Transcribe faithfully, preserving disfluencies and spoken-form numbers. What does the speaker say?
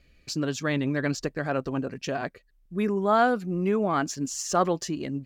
that it's raining, they're going to stick their head out the window to check. We love nuance and subtlety and